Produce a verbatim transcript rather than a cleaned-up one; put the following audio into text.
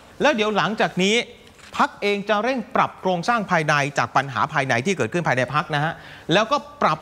แล้วเดี๋ยวหลังจากนี้พรรคเองจะเร่งปรับโครงสร้างภายในจากปัญหาภายในที่เกิดขึ้นภายในพรรคนะฮะแล้วก็ปรับ